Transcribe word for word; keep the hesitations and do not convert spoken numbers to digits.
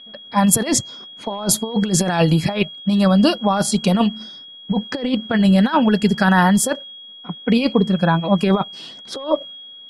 Answer is பாஸ்போகிளிசரால்டிஹைட். நீங்கள் வந்து வாசிக்கணும், புக்கை ரீட் பண்ணிங்கன்னா உங்களுக்கு இதுக்கான ஆன்சர் அப்படியே கொடுத்துருக்குறாங்க. ஓகேவா? ஸோ